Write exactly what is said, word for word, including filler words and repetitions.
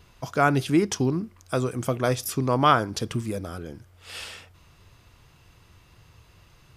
auch gar nicht wehtun, also im Vergleich zu normalen Tätowiernadeln.